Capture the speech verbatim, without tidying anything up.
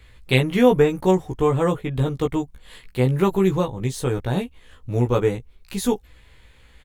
কেন্দ্ৰীয় বেংকৰ সুতৰ হাৰৰ সিদ্ধান্তটোক কেন্দ্ৰ কৰি হোৱা অনিশ্চয়তাই মোৰ বাবে কিছু